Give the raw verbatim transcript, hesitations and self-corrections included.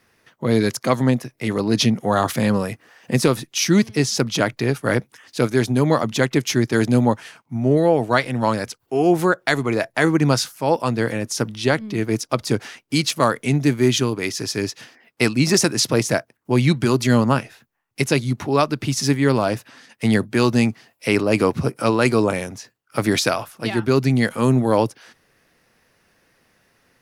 whether that's government, a religion, or our family. And so if truth is subjective, right? So if there's no more objective truth, there is no more moral right and wrong that's over everybody, that everybody must fall under, and it's subjective, mm-hmm. it's up to each of our individual bases, it leads us at this place that, well, you build your own life. It's like you pull out the pieces of your life and you're building a Lego, a Legoland of yourself. Like yeah. you're building your own world.